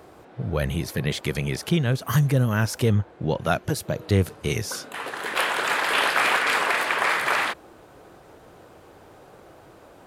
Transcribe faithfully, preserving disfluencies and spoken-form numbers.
When he's finished giving his keynote, I'm going to ask him what that perspective is.